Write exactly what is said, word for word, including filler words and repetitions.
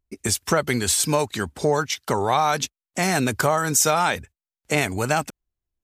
is prepping to smoke your porch, garage, and the car inside. And without the